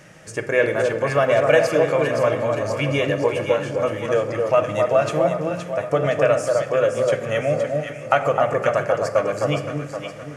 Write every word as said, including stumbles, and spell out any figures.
Ste prijali naše pozvanie a pred chvíľkou, že sme mali možnosť vidieť a počúvať nový videotyp Chlapi neplačú, tak poďme teraz povedať niečo k nemu, ako napríklad takáto skladba vznikne.